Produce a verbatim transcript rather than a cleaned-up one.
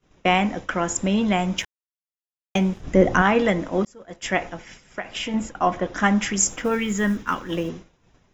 band across mainland China, and the island also attracts a fraction of the country's tourism outlay.